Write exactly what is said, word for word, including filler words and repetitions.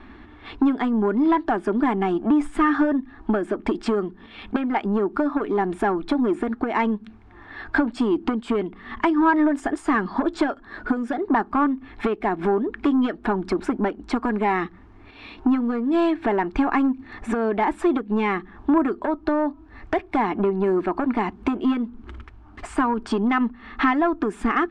Nhưng anh muốn lan tỏa giống gà này đi xa hơn, mở rộng thị trường, đem lại nhiều cơ hội làm giàu cho người dân quê anh. Không chỉ tuyên truyền, anh Hoan luôn sẵn sàng hỗ trợ, hướng dẫn bà con về cả vốn, kinh nghiệm phòng chống dịch bệnh cho con gà. Nhiều người nghe và làm theo anh, giờ đã xây được nhà, mua được ô tô, tất cả đều nhờ vào con gà Tiên Yên. Sau chín năm, Hà Lâu từ xã